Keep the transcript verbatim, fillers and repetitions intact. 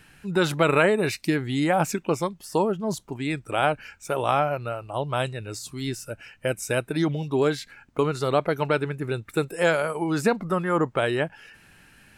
das barreiras que havia à circulação de pessoas, não se podia entrar, sei lá, na, na Alemanha, na Suíça, etcétera. E o mundo hoje, pelo menos na Europa, é completamente diferente. Portanto, é, o exemplo da União Europeia